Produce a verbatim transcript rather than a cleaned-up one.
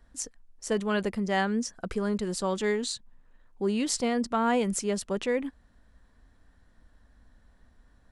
said one of the condemned, appealing to the soldiers. "Will you stand by and see us butchered?"